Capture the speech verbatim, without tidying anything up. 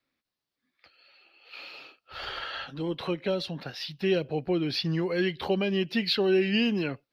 D'autres cas sont à citer à propos de signaux électromagnétiques sur les lignes.